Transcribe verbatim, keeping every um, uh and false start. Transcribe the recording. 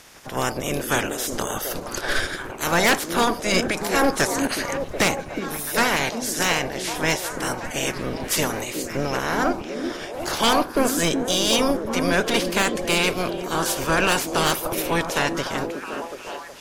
worden in Wöllersdorf. Aber jetzt kommt die pikante Sache, denn weil seine Schwestern eben Zionisten waren, konnten sie ihm die Möglichkeit geben, aus Wöllersdorf frühzeitig